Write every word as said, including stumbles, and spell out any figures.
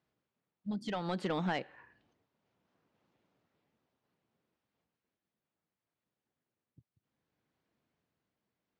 もちろん、もちろん、はい。